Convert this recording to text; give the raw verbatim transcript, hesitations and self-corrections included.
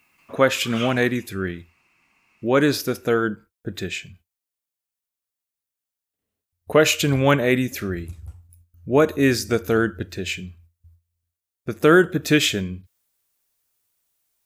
Question one eighty-three. What is the third petition? Question one eighty-three. What is the third petition? The third petition